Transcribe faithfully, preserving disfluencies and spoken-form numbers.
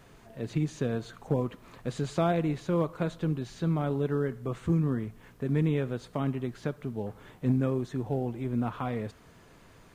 as he says, quote, "A society so accustomed to semi-literate buffoonery that many of us find it acceptable in those who hold even the highest